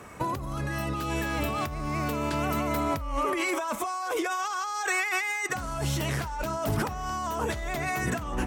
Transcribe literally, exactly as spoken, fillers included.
بی وفا یاری داشت خراب کنه دا